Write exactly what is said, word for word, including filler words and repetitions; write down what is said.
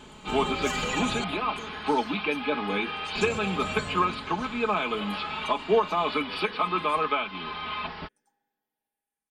For this exclusive yacht for a weekend getaway, sailing the picturesque Caribbean islands, a four thousand six hundred dollars value.